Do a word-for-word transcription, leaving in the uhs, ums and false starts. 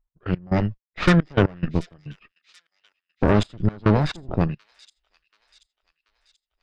من چه میتوانید بکنید؟ درست نظر شروع کنید.